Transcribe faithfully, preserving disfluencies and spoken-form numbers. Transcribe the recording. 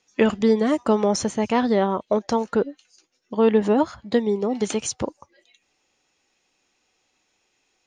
Urbina commence sa carrière en tant que releveur dominant des Expos.